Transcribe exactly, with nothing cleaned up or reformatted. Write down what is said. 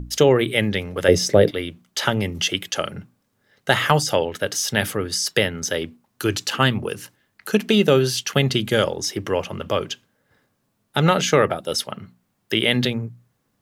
story ending with a slightly tongue-in-cheek tone. The household that Snaefru spends a good time with could be those twenty girls he brought on the boat. I'm not sure about this one. The ending